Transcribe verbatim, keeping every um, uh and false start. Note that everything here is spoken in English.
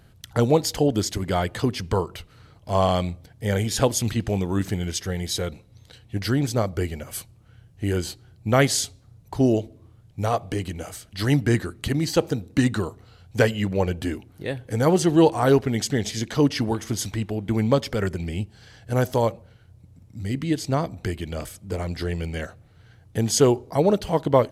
I once told this to a guy, Coach Burt, um, and he's helped some people in the roofing industry, and he said, your dream's not big enough. He goes, nice, cool, not big enough. Dream bigger. Give me something bigger that you want to do. Yeah. And that was a real eye-opening experience. He's a coach who works with some people doing much better than me, and I thought, maybe it's not big enough that I'm dreaming there. And so I want to talk about